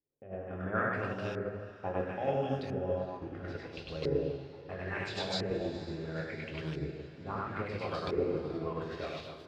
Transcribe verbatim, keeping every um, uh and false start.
And America never had an all to walk because of slavery. And that's why it is the American dream, not because of our people who wrote it up.